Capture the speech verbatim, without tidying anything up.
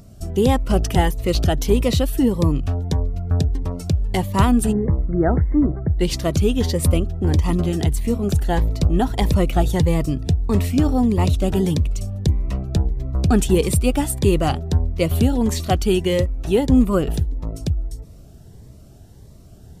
der Podcast für strategische Führung. Erfahren Sie, wie auch Sie durch strategisches Denken und Handeln als Führungskraft noch erfolgreicher werden und Führung leichter gelingt. Und hier ist Ihr Gastgeber, der Führungsstratege Jürgen Wulff.